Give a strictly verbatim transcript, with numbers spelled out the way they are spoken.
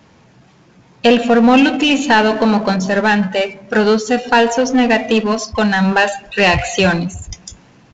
El formol utilizado como conservante produce falsos negativos con ambas reacciones.